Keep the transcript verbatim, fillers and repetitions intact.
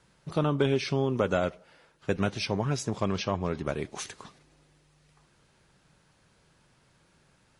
میکنم بهشون و در خدمت شما هستیم خانم شاه مرادی برای گفتگو.